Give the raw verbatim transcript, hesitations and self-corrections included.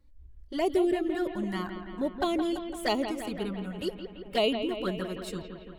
ల దూరంలో ఉన్న ముప్పానేల్ సహజ శిబిరం నుండి గైడ్ను పొందవచ్చు.